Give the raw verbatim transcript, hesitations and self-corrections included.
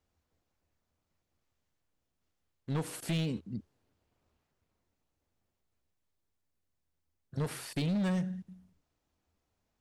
No fim, no fim, né?